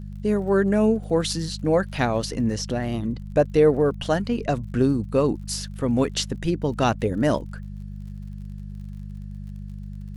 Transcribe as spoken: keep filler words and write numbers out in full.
There were no horses nor cows in this land, but there were plenty of blue goats from which the people got their milk.